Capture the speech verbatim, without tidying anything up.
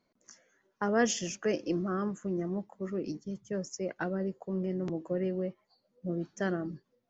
Abajijwe impamvu nyamukuru igihe cyose aba ari kumwe n'umugore we mu bitaramo